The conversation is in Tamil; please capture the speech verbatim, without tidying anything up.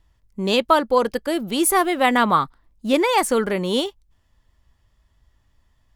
நேபாள் போறதுக்கு விசாவே வேணாமா? என்னய்யா சொல்ற நீ?